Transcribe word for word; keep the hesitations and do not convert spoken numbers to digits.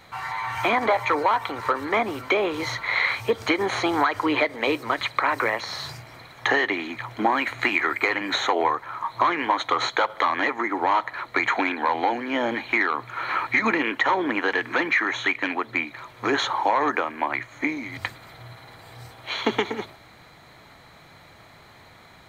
And after walking for many days, it didn't seem like we had made much progress. Teddy, my feet are getting sore. I must have stepped on every rock between Ralonia and here. You didn't tell me that adventure-seeking would be this hard on my feet.